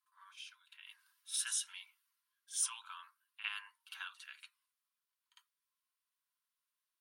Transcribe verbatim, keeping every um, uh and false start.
sugarcane, sesame, sorghum, and Caltech.